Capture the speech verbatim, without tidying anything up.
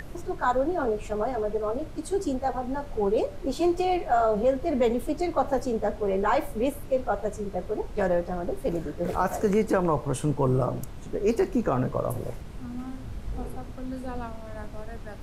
সমস্ত কারণে অনেক সময় আমাদের অনেক কিছু চিন্তা ভাবনা করে পেশেন্টের হেলথের বেনিফিটের কথা চিন্তা করে লাইফ রিস্কের কথা চিন্তা করে জরায়ুটা আমাদের ফেলে দিতে হয়। আজকে যেটা আমরা অপারেশন করলাম এটা কি কারণে করা হলো? আমার প্রস্রাব করলে জ্বালা